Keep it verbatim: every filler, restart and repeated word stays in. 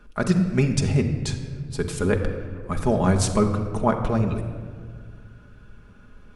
"I didn't mean to hint," said Philip. "I thought I had spoken quite plainly."